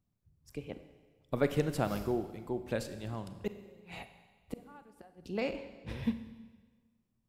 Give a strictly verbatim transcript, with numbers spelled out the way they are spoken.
skal hen. Og hvad kendetegner en god, en god plads inde i havnen? Det er rart, hvis der er et lag.